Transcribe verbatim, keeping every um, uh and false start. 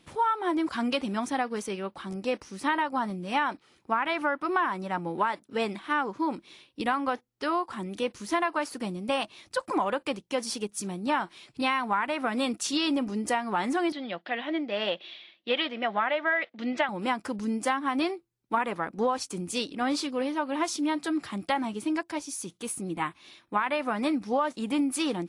포함하는 관계 대명사라고 해서 이걸 관계 부사라고 하는데요. whatever 뿐만 아니라 뭐 what, when, how, whom 이런 것도 관계 부사라고 할 수가 있는데 조금 어렵게 느껴지시겠지만요. 그냥 whatever는 뒤에 있는 문장을 완성해주는 역할을 하는데 예를 들면 whatever 문장 오면 그 문장 하는 whatever, 무엇이든지 이런 식으로 해석을 하시면 좀 간단하게 생각하실 수 있겠습니다. whatever는 무엇이든지 이런